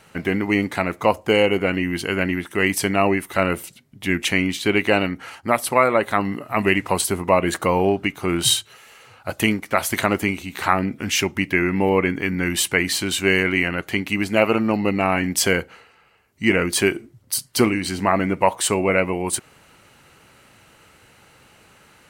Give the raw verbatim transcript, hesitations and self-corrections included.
And then we kind of got there, and then he was, and then he was great, and now we've kind of, you know, changed it again, and, and that's why, like, I'm, I'm really positive about his goal, because I think that's the kind of thing he can and should be doing more in, in those spaces, really. And I think he was never a number nine to, you know, to to lose his man in the box or whatever, or to